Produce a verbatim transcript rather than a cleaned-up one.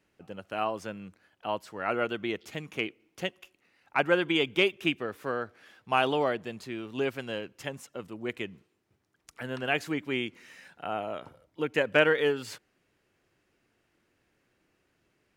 than a thousand elsewhere. I'd rather be a tent cape, tent, I'd rather be a gatekeeper for my Lord than to live in the tents of the wicked. And then the next week we uh, looked at better is